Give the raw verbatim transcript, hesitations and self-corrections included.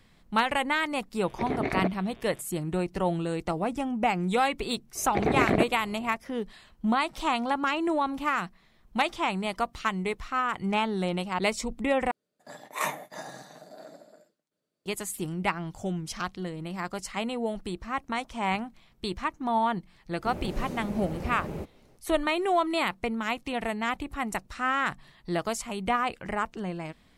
ไม้ระนาดเนี่ยเกี่ยวข้องกับการทำให้เกิดเสียงโดยตรงเลยแต่ว่ายังแบ่งย่อยไปอีกสองอย่างด้วยกันนะคะคือไม้แข็งและไม้นวมค่ะไม้แข็งเนี่ยก็พันด้วยผ้าแน่นเลยนะคะและชุบด้วยก็จะเสียงดังคมชัดเลยนะคะก็ใช้ในวงปีพาดไม้แข็งปีพาดมอนแล้วก็ปีพาดนางหงค่ะส่วนไม้นวมเนี่ยเป็นไม้ตีระนาดที่พันจากผ้าแล้วก็ใช้ได้รัดหลาย